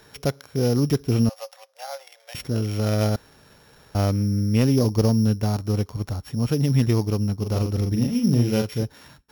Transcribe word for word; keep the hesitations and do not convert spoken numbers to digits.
Tak ludzie, którzy nas zatrudniali, myślę, że mieli ogromny dar do rekrutacji. Może nie mieli ogromnego daru do robienia innych rzeczy,